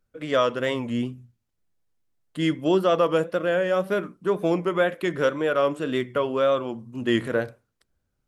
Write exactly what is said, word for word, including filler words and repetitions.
याद रहेंगी कि वो ज्यादा बेहतर है या फिर जो फोन पे बैठ के घर में आराम से लेटा हुआ है और वो देख रहा है।